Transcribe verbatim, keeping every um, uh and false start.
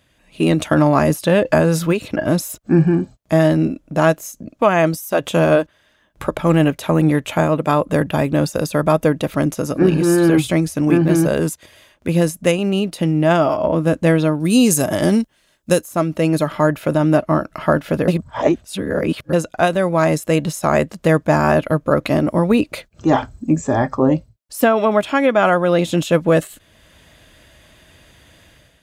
He internalized it as weakness. Mm-hmm. And that's why I'm such a proponent of telling your child about their diagnosis or about their differences, at mm-hmm. least, their strengths and weaknesses, mm-hmm. because they need to know that there's a reason that some things are hard for them that aren't hard for their history, because otherwise they decide that they're bad or broken or weak. Yeah, exactly. So when we're talking about our relationship with